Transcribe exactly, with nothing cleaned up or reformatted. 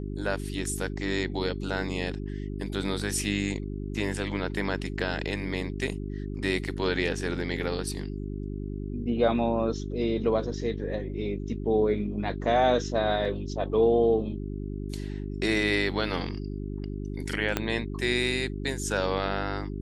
la fiesta que voy a planear. Entonces no sé si tienes alguna temática en mente de que podría ser de mi graduación. Digamos, eh, lo vas a hacer eh, tipo en una casa, en un salón. Eh, bueno, realmente pensaba